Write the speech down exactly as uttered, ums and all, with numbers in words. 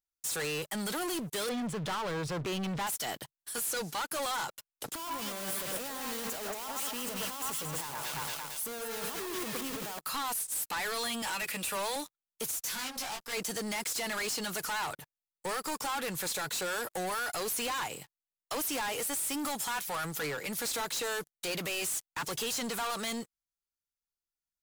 Three, and literally billions of dollars are being invested. So buckle up. The problem is that A I needs a lot of speed and processing power. So how do you compete without costs spiraling out of control? It's time to upgrade to the next generation of the cloud. Oracle Cloud Infrastructure, or O C I. O C I is a single platform for your infrastructure, database, application development,